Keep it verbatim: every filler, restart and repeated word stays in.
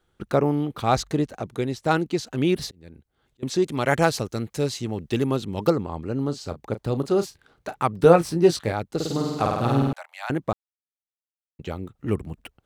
کرُن، خاصکرِتھ افغانستان کِس امیر سندین، ییٚمہِ سۭتۍ مراٹھا سلطنتس یِمو دِلہِ منٛز مۄغل معاملن منٛز سبقت تھٲومٕژ ٲس، تہٕ ابدال سندِس قیادتس منٛز افغانن درمیان پنٕنۍ جنگ لوٚڑمُت۔